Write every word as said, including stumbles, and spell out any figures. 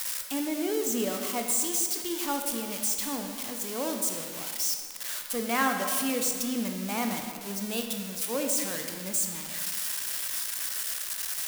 And the new zeal had ceased to be healthy in its tone as the old zeal was, for now the fierce demon Mammon was making his voice heard in this matter.